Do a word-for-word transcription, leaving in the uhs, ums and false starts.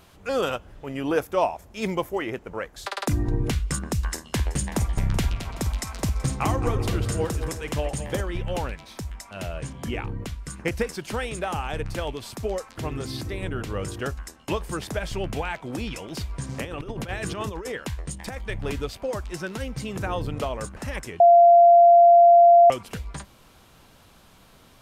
uh, when you lift off, even before you hit the brakes. Our Roadster Sport is what they call very orange. Uh, yeah. It takes a trained eye to tell the sport from the standard Roadster. Look for special black wheels and a little badge on the rear. Technically, the Sport is a nineteen thousand dollar package Roadster.